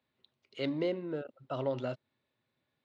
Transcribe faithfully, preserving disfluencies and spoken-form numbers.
Et même, heu, parlant de la